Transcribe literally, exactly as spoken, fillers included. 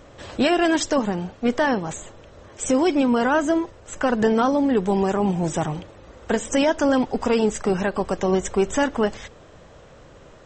Я Ірина Штогрин. Вітаю вас. Сьогодні ми разом з кардиналом Любомиром Гузаром, предстоятелем Української греко-католицької церкви,